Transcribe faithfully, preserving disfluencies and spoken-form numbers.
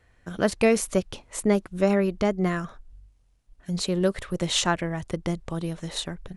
Now let go, Stick. Snake very dead now. And she looked with a shudder at the dead body of the serpent.